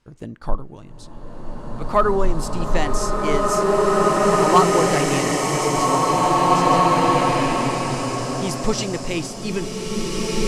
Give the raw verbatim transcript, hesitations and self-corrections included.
than Carter Williams. But Carter Williams' defense is a lot more dynamic. He's pushing the pace even